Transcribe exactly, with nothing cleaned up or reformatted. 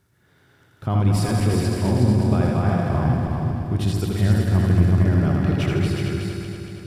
Comedy Central is owned by Viacom, which is the parent company of Paramount Pictures.